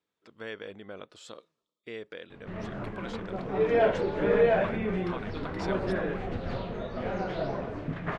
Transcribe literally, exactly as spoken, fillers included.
V V-nimellä tuossa E P-linen musiikkipoliisi siitä tullut. Pari jotakin sellaista.